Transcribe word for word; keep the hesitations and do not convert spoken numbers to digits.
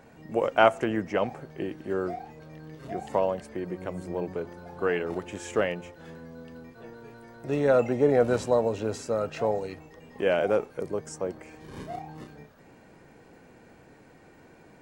After you jump, it, your, your falling speed becomes a little bit greater, which is strange. The uh, beginning of this level is just uh, trolly. Yeah, that, it looks like